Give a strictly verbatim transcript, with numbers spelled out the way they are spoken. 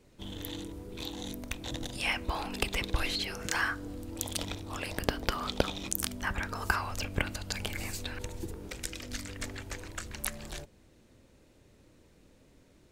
E é bom que depois de usar o líquido todo, dá pra colocar outro produto aqui dentro.